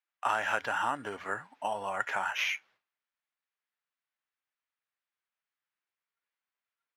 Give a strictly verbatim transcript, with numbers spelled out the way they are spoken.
I had to hand over all our cash.